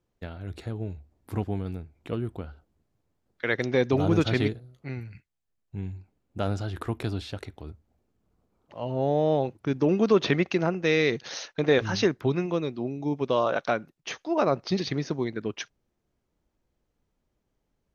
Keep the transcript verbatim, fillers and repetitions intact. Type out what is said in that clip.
야 이렇게 하고 물어보면은 껴줄 거야. 그래, 근데 농구도 재밌, 사실, 음. 음, 나는 사실 그렇게 해서 시작했거든. 어, 그 농구도 재밌긴 한데, 근데 음, 사실 보는 거는 농구보다 약간 축구가 난 진짜 재밌어 보이는데, 너 축구